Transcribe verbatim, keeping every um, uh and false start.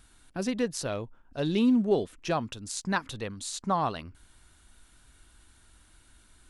As he did so, a lean wolf jumped and snapped at him, snarling.